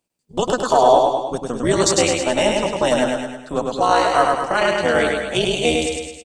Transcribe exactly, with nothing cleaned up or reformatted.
Book a call with the Real Estate Financial Planner to apply our proprietary A D H